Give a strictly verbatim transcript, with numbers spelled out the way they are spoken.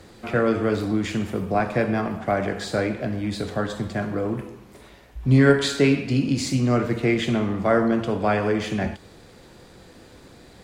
Ontario's resolution for the Blackhead Mountain Project site and the use of Heart's Content Road. New York State D E C notification of environmental violation activity.